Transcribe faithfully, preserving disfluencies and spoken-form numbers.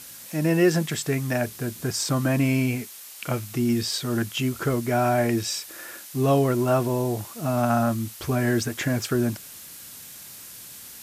And it is interesting that, that, that so many of these sort of JUCO guys, lower level um, players that transfer then